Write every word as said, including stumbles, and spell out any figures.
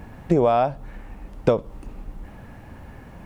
ถือว่าตบ